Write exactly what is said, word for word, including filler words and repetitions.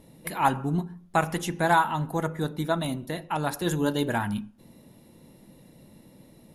Black Album parteciperà ancora più attivamente alla stesura dei brani.